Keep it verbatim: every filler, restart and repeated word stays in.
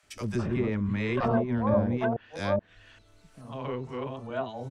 of this game made me or not. Uh, oh, well.